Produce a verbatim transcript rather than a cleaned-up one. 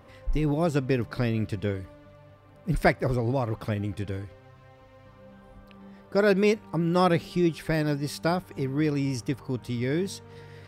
There was a bit of cleaning to do. In fact, there was a lot of cleaning to do. Gotta admit, I'm not a huge fan of this stuff. It really is difficult to use.